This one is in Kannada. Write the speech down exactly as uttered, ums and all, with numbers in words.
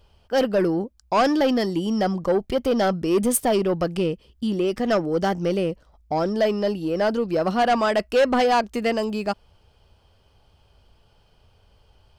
ಹ್ಯಾಕರ್ಗಳು ಆನ್ಲೈನಲ್ಲಿ ನಮ್ ಗೌಪ್ಯತೆನ ಬೇಧಿಸ್ತಾ ಇರೋ ಬಗ್ಗೆ ಈ ಲೇಖನ ಓದಾದ್ಮೇಲೆ ಆನ್ಲೈನಲ್ ಏನಾದ್ರೂ ವ್ಯವಹಾರ ಮಾಡಕ್ಕೇ ಭಯ ಆಗ್ತಿದೆ ನಂಗೀಗ.